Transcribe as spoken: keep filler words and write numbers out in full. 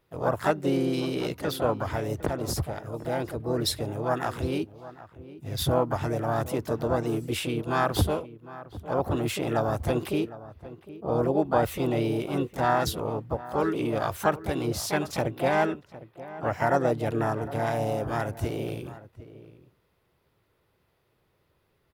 warqadii ka soo baxday taliska hoggaanka booliskana waan akhriyay ee soo baxday labaatan iyo toddobadii bishii Maarso laba kun iyo shan iyo labaatan oo lagu baafinayay intaas oo boqol iyo afartan iyo shan sargaal oo xerada jarnaalka ee maartay